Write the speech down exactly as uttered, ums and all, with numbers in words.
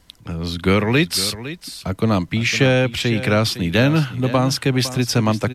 z Görlitz. Ako nám píše, přeji krásný den do Banské Bystrice. Mám tak